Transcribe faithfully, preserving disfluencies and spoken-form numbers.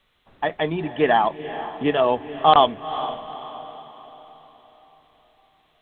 I, I need to get out, you know. Um,